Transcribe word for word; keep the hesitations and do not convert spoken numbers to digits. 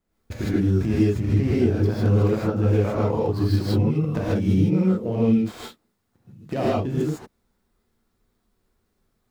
die P S D, das ist ja eine ganz klare Opposition dagegen und ja, es ist